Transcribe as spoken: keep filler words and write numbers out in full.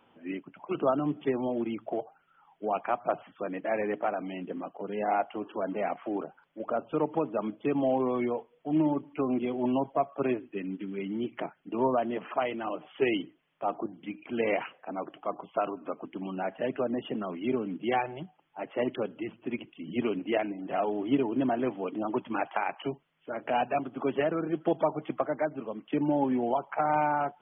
Kuti vanomutemo uriko wakapasiswa nedare reparamende makore atatu ande apfuura. Ukatsoropodza mutemo uyoyo unotonge unopa president wenyika ndivo vane final say pakudeclare kana kuti pakusarudza kuti munhu achaitwa national hero ndiani, achaitwa district hero ndiani. Ndau hero une malevel ndingangoti matatu. Saka dambudziko chairo riripo pakuti pakagadzirwa mutemo uyu waka